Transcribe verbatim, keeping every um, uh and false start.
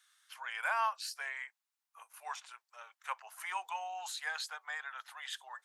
three and outs. They forced a, a couple field goals. Yes, that made it a three-score